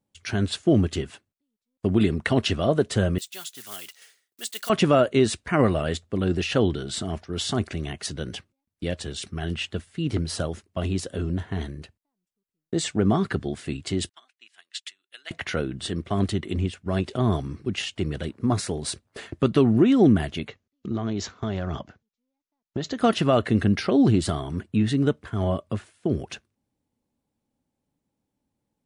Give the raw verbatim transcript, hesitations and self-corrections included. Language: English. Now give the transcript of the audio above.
transformative. For William Kochevar, the term is justified. Mister Kochevar is paralysed below the shoulders after a cycling accident, yet has managed to feed himself by his own hand. This remarkable feat is partly thanks to electrodes implanted in his right arm, which stimulate muscles. But the real magic lies higher up. Mister Kochevar can control his arm using the power of thought.